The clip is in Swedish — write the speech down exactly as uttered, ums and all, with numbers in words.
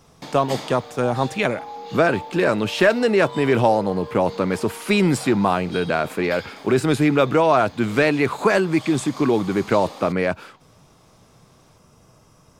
och att eh, hantera det. Verkligen, och känner ni att ni vill ha någon att prata med så finns ju Mindler där för er. Och det som är så himla bra är att du väljer själv vilken psykolog du vill prata med.